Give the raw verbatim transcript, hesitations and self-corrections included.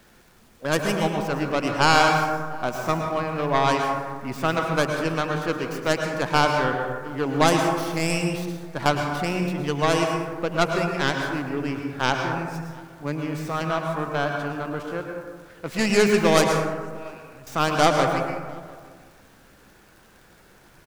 And I think almost everybody has, at some point in their life. You sign up for that gym membership expecting to have your, your life changed, to have change in your life, but nothing actually really happens when you sign up for that gym membership. A few years ago, I signed up, I think